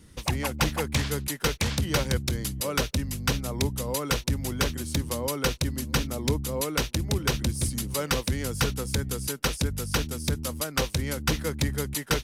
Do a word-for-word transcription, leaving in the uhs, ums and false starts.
Vem aqui, Kika, Kika, que que arrepende? Olha que menina louca, olha que mulher agressiva. Olha que menina louca, olha que mulher agressiva. Vai novinha, senta, senta, senta, senta, senta, senta. Vai novinha, Kika, Kika, Kika.